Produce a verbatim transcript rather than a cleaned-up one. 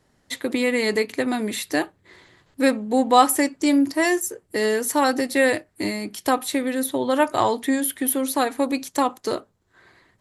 başka bir yere yedeklememiştim. Ve bu bahsettiğim tez e, sadece e, kitap çevirisi olarak altı yüz küsur sayfa bir kitaptı.